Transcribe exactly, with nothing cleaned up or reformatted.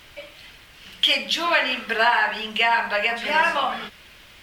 Che giovani bravi in gamba che abbiamo.